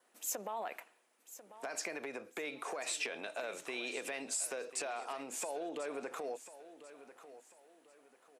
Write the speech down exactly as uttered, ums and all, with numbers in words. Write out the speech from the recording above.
symbolic. symbolic. That's going to be the big question of the events that uh, unfold over the course.